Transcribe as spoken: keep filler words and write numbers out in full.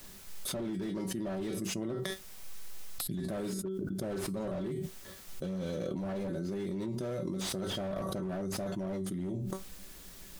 خلي دايما في معايير في شغلك اللي انت عايز انت عايز تدور عليه آه معينه، زي ان انت ما تشتغلش على اكتر من عدد ساعات معين في اليوم،